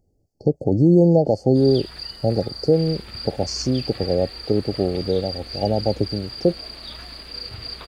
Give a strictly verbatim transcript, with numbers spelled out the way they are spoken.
結構有用になんかそういう、なんだろう、県とか市とかがやってるところで、なんか穴場的に結